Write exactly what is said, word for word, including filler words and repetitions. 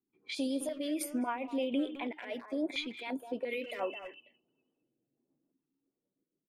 She is a very smart lady and I think she can figure it out.